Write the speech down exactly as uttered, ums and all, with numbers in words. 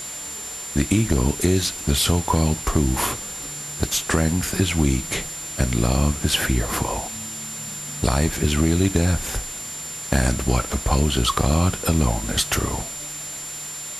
The ego is the so-called proof that strength is weak and love is fearful. Life is really death, and what opposes God alone is true.